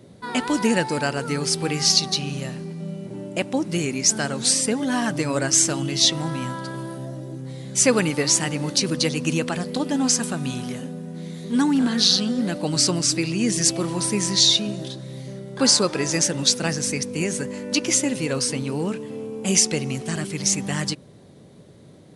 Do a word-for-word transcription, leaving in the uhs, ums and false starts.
É poder adorar a Deus por este dia. É poder estar ao seu lado em oração neste momento. Seu aniversário é motivo de alegria para toda a nossa família. Não imagina como somos felizes por você existir, pois sua presença nos traz a certeza de que servir ao Senhor é experimentar a felicidade